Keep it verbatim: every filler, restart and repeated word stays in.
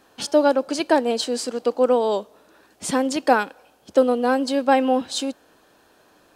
人がろくじかん練習するところをさんじかん、人の何十倍も集中